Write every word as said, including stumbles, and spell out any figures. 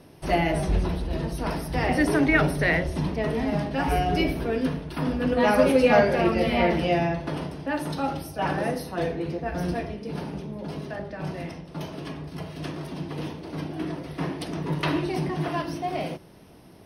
Stairs. Is there somebody upstairs? I don't know. That's different from the normal that we had down there. Yeah. That's upstairs. That's totally different. That's totally different from what we've had down there. Can you just come from upstairs?